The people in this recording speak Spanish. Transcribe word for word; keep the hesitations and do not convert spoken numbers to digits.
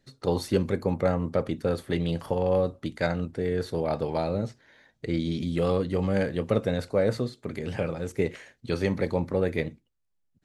Todos siempre compran papitas Flaming Hot, picantes o adobadas. Y, y yo, yo me, yo pertenezco a esos porque la verdad es que yo siempre compro de que